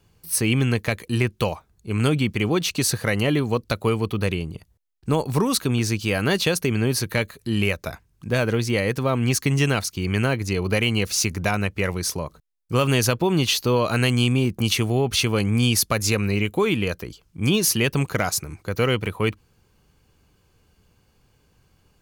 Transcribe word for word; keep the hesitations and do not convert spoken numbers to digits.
именно как лето, и многие переводчики сохраняли вот такое вот ударение. Но в русском языке она часто именуется как лето. Да, друзья, это вам не скандинавские имена, где ударение всегда на первый слог. Главное запомнить, что она не имеет ничего общего ни с подземной рекой Летой, ни с Летом Красным, которое приходит